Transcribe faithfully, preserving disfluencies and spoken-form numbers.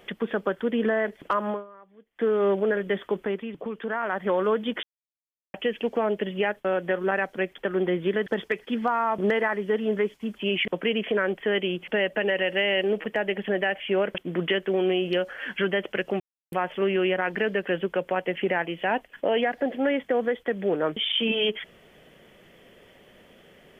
început săpăturile, am avut unele descoperiri cultural, arheologic. Acest lucru a întârziat derularea proiectului de luni de zile. Perspectiva nerealizării investiției și opririi finanțării pe P N R R nu putea decât să ne dea fior. Bugetul unui județ precum Vasluiu era greu de crezut că poate fi realizat, iar pentru noi este o veste bună. Și